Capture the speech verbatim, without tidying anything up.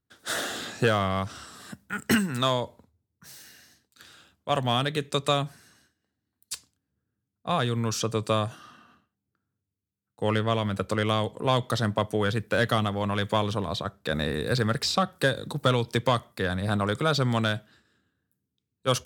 Jaa. No, varmaan ainakin tota A-junnussa tota, kun oli valmentajat, oli lau, Laukkasen Papu ja sitten ekana vuonna oli Palsolan Sakke, niin esimerkiksi Sakke, kun pelutti pakkeja, niin hän oli kyllä semmoinen, jos